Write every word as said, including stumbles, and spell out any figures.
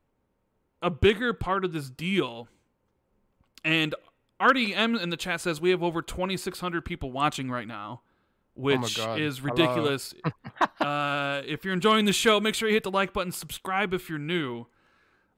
a bigger part of this deal. And R D M in the chat says we have over twenty-six hundred people watching right now, which oh is ridiculous. uh, if you're enjoying the show, make sure you hit the like button, subscribe if you're new.